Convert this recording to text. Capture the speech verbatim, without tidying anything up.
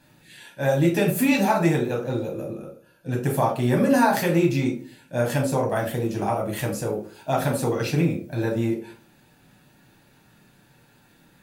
لتنفيذ هذه الاتفاقية، منها خليجي خمسة وأربعين، خليج العربي خمسة وعشرين الذي